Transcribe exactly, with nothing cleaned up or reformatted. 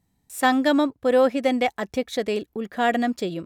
സംഗമം പുരോഹിതന്റെ അധ്യക്ഷതയിൽ ഉദ്ഘാടനം ചെയ്യും